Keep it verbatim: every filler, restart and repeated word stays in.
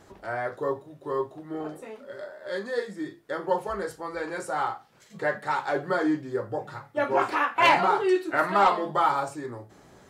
Eh kwaku kwaku mo enye easy enkrofo na sponsor enye sa kaka aduma ye di ye boka. Ye boka. Eh, ma mo ba ha se no.